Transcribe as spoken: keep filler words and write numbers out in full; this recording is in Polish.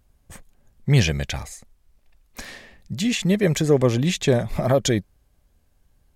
Mierzymy czas. Dziś nie wiem, czy zauważyliście, a raczej